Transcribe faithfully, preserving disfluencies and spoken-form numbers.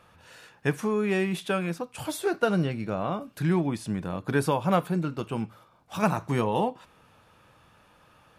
에프에이 시장에서 철수했다는 얘기가 들려오고 있습니다. 그래서 하나 팬들도 좀 화가 났고요.